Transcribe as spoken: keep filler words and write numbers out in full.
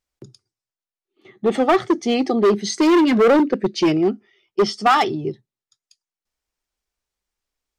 De ferwachte tiid om de ynvestearing yn werom te fertsjinjen is twa jier.